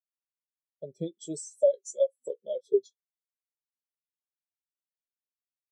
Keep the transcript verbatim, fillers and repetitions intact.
Contentious facts are footnoted.